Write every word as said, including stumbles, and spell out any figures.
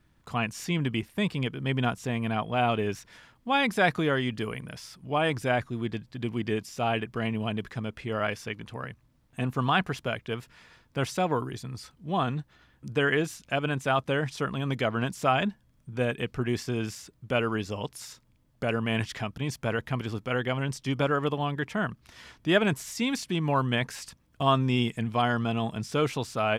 clients seem to be thinking it, but maybe not saying it out loud, is, why exactly are you doing this? Why exactly we did, did we decide at Brandywine to become a P R I signatory? And from my perspective, there are several reasons. One, there is evidence out there, certainly on the governance side, that it produces better results. Better managed companies, better companies with better governance do better over the longer term. The evidence seems to be more mixed on the environmental and social side.